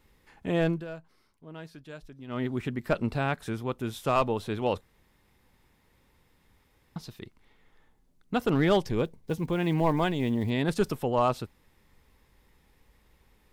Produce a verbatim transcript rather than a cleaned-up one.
And uh, when I suggested, you know, we should be cutting taxes, what does Szabo say? Well, philosophy. Nothing real to it. Doesn't put any more money in your hand. It's just a philosophy.